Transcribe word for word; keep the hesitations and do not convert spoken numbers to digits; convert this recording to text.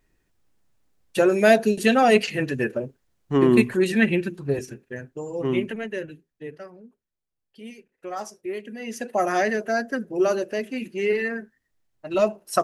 चल मैं तुझे ना एक हिंट देता हूँ, क्योंकि हम्म। क्विज में हिंट तो दे सकते हैं, तो हम्म। हिंट में दे देता हूँ कि क्लास एट में इसे पढ़ाया जाता है, तो बोला जाता है कि ये मतलब